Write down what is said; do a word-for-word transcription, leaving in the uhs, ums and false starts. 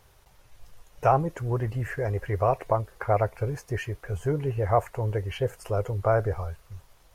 Damit wurde die für eine Privatbank charakteristische persönliche Haftung der Geschäftsleitung beibehalten.